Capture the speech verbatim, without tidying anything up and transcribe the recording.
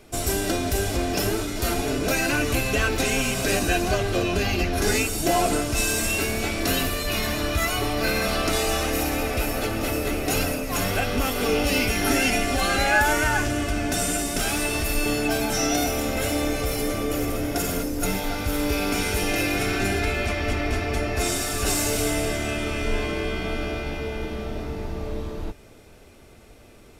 When I get down deep in that Muckalee Creek water, that Muckalee Creek water,